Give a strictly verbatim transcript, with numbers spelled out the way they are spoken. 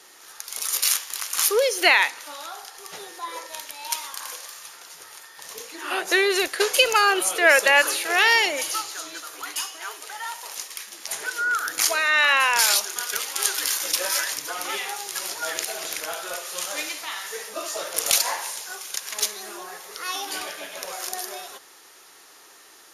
Who is that? There's a Cookie Monster. That's right. Wow. Bring it back. It looks like a rat.